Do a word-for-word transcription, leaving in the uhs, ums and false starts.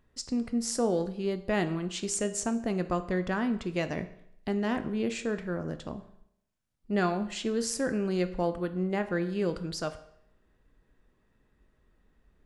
and consoled he had been when she said something about their dying together, and that reassured her a little. No, she was certain Leopold would never yield himself